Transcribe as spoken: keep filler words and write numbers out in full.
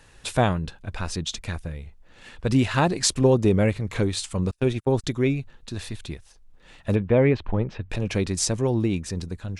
found a passage to Cathay, but he had explored the American coast from the thirty-fourth degree to the fiftieth, and at various points had penetrated several leagues into the country.